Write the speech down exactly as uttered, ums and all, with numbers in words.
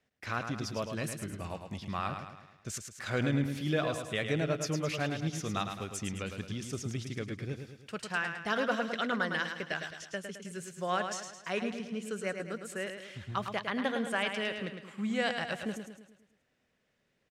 Kathi das Wort Lesbe überhaupt nicht mag. Das können viele aus der Generation wahrscheinlich nicht so nachvollziehen, weil für die ist das ein wichtiger Begriff. Total. Darüber habe ich auch nochmal nachgedacht, dass ich dieses Wort eigentlich nicht so sehr benutze. Auf der anderen Seite mit queer eröffnet